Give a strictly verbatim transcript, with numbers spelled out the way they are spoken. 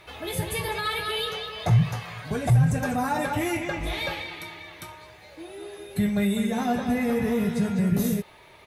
बोले सच्चे दरबार की, बोले सच्चे दरबार की कि मैया तेरे चुनरे